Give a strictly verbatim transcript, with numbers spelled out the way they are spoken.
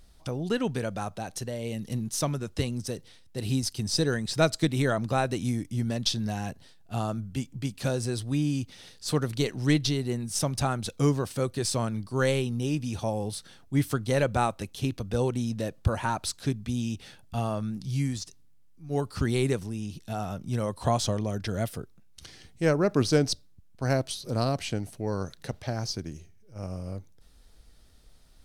a little bit about that today and, and some of the things that, that he's considering. So that's good to hear. I'm glad that you, you mentioned that um, be, because as we sort of get rigid and sometimes over focus on gray Navy hulls, we forget about the capability that perhaps could be um, used more creatively, uh, you know, across our larger effort. Yeah, it represents perhaps an option for capacity. Uh,